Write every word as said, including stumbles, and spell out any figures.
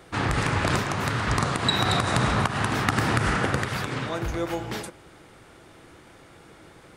One dribble.